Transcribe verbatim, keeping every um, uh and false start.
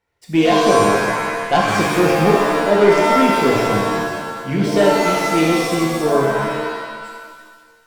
To be equitable, that's the first move. Well, there's three first moves. You said E C A C for